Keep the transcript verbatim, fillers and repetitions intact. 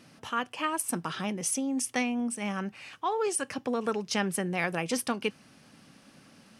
podcasts, some behind the scenes things, and always a couple of little gems in there that I just don't get